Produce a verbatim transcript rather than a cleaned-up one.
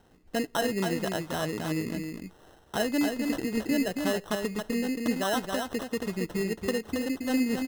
Sein Algenlöser ersaßen. Algen sind in Gehirn der Teilkarte befinden und Sauerstoff des Photosynthese produzieren und dann